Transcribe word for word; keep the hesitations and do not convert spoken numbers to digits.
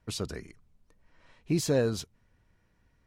He says,